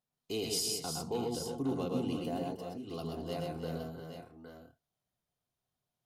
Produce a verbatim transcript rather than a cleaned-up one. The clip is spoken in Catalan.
És amb molta probabilitat la moderna